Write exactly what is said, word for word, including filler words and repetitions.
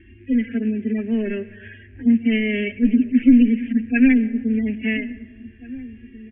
bisogna fare molto lavoro, anche è difficile di sfruttamento, quindi anche